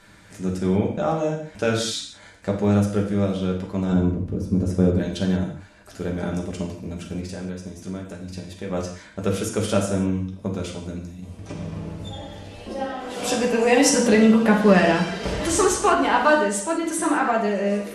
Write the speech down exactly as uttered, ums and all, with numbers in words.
do tyłu, ale też capoeira sprawiła, że pokonałem powiedzmy te swoje ograniczenia, które miałem na początku. Na przykład nie chciałem grać na instrumentach, nie chciałem śpiewać, a to wszystko z czasem odeszło ode mnie. Przygotowujemy się do treningu capoeira. To są spodnie, abady. Spodnie to są abady.